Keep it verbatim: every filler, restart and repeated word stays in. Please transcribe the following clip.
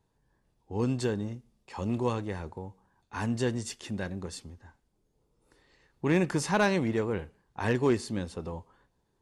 온전히 견고하게 하고 안전히 지킨다는 것입니다. 우리는 그 사랑의 위력을 알고 있으면서도